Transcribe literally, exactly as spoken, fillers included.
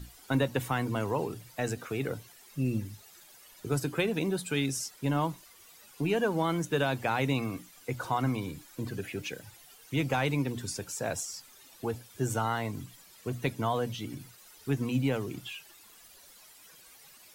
And that defined my role as a creator. Mm. Because the creative industries, you know, we are the ones that are guiding economy into the future. We are guiding them to success with design, with technology, with media reach.